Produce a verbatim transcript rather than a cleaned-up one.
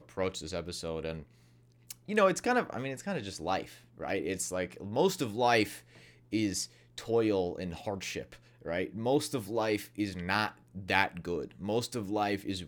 approach this episode. And, you know, it's kind of, I mean, it's kind of just life, right? It's like most of life is toil and hardship, right? Most of life is not that good. Most of life is